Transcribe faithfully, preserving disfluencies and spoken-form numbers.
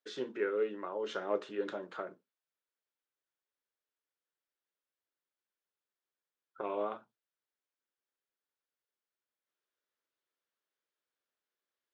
性别而已嘛，我想要体验看看。好啊。